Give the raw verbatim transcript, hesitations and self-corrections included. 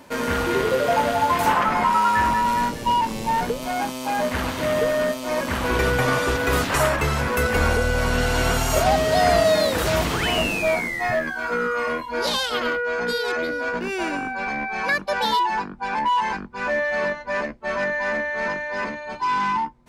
Not too bad.